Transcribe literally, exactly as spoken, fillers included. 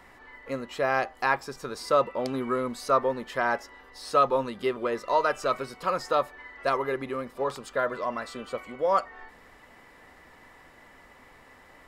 in the chat, access to the sub-only rooms, sub-only chats, sub-only giveaways, all that stuff. There's a ton of stuff that we're going to be doing for subscribers on my stream. So if you want